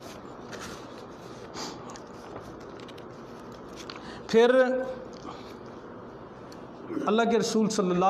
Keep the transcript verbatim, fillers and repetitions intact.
फिर अल्लाह के रसूल सल्लल्लाहु